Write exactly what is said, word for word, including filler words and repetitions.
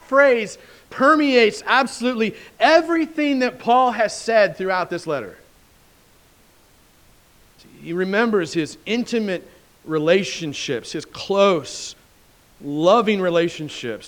phrase permeates absolutely everything that Paul has said throughout this letter. He remembers his intimate relationships, his close, loving relationships